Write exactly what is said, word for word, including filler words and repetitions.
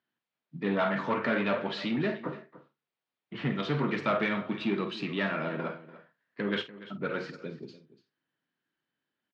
de la mejor calidad posible. Y no sé por qué estaba pegando un cuchillo de obsidiana, la verdad. Creo que es bastante resistente.